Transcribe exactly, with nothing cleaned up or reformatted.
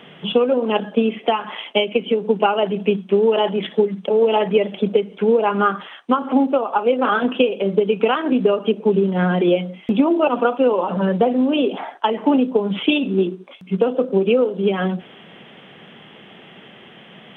solo un artista eh, che si occupava di pittura, di scultura, di architettura, ma, ma appunto aveva anche eh, delle grandi doti culinarie. Giungono proprio eh, da lui alcuni consigli piuttosto curiosi anche.